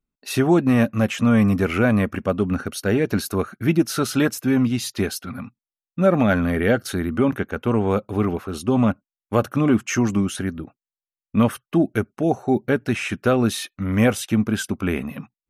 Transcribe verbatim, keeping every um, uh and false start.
Сегодня ночное недержание при подобных обстоятельствах видится следствием естественным. Нормальная реакция ребенка, которого, вырвав из дома, воткнули в чуждую среду. Но в ту эпоху это считалось мерзким преступлением.